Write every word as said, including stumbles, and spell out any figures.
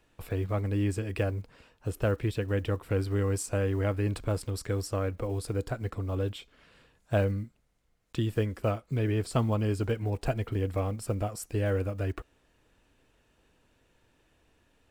I'm going to use it again. As therapeutic radiographers, we always say we have the interpersonal skill side, but also the technical knowledge. Um, do you think that maybe if someone is a bit more technically advanced and that's the area that they